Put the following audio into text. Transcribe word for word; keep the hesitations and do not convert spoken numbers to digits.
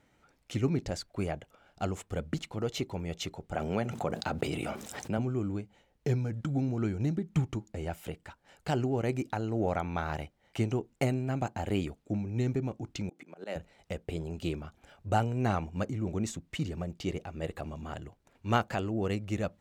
kilomita squared aluf prabich kod ochiko mia ochiko prang'wen kod abiriyo. Nam Lolwe ema duong' moloyo nembe duto e Afrika kaluwore gi aluora mare, kendo en namba ariyo kuom nembe ma oting'o pi maler e piny ngima, bang' nam ma iluongo ni Superior mantiere Amerika mamalo. Ma kaluwore gi